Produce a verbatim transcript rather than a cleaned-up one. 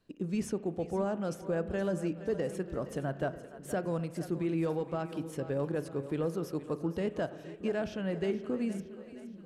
visoku popularnost koja prelazi pedeset procenata. Sagovornici su bili Jovo Bakić sa Beogradskog filozofskog fakulteta i Raša Nedeljkov iz